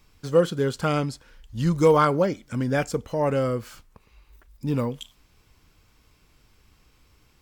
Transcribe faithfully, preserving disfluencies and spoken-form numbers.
versa. There's times you go, I wait. I mean, that's a part of, you know,